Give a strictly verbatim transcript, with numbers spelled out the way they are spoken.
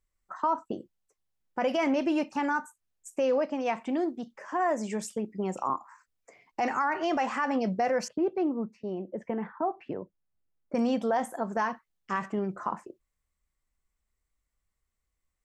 coffee. But again, maybe you cannot stay awake in the afternoon because your sleeping is off. And our aim by having a better sleeping routine is going to help you to need less of that afternoon coffee.